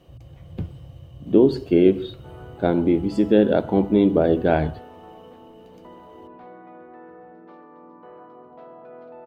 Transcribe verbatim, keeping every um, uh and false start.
Those caves can be visited accompanied by a guide.